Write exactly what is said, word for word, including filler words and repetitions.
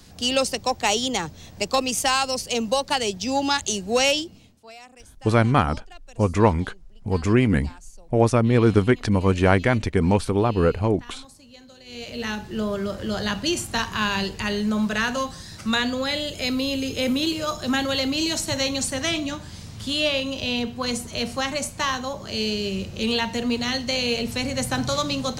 kilos de cocaína decomisados en Boca de Yuma y Güey. Was I mad, or drunk, or dreaming, or was I merely the victim of a gigantic and most elaborate hoax? La, lo, lo, la pista al, al nombrado Manuel Emilio, Emilio, Manuel Emilio Cedeño Cedeño, quien eh, pues, eh, fue arrestado eh, en la terminal del ferry de Santo Domingo.